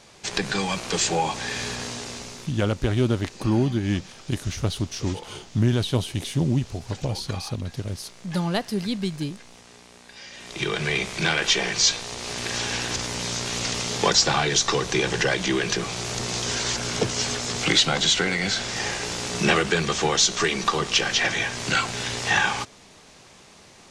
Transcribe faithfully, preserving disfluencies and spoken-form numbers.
Il y a la période avec Claude et, et que je fasse autre chose. Mais la science-fiction, oui, pourquoi pas, ça, ça m'intéresse. Dans l'atelier B D. You and me, not a chance. What's the highest court they ever dragged you into? Police magistrate, I guess? Never been before a Supreme Court judge, have you? No. No.